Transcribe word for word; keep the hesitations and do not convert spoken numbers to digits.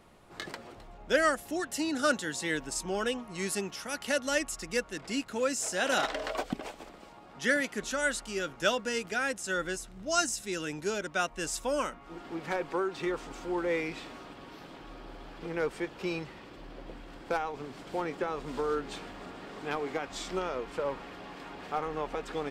There are fourteen hunters here this morning using truck headlights to get the decoys set up. Jerry Kocharski of Del Bay Guide Service was feeling good about this farm. We've had birds here for four days. You know, fifteen thousand, twenty thousand birds. Now we got snow, so I don't know if that's going to